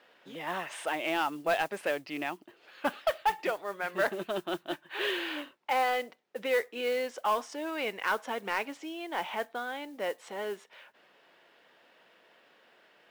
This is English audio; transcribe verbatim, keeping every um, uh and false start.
Yes, I am. What episode do you know? I don't remember. And there is also in Outside Magazine a headline that says,